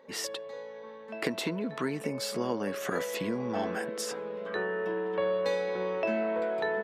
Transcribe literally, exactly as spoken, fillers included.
Continue breathing slowly for a few moments.